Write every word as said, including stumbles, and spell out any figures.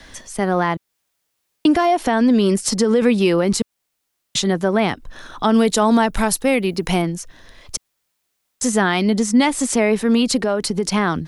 said Aladdin. I think I have found the means to deliver you into of the lamp, on which all my prosperity depends. To design, it is necessary for me to go to the town.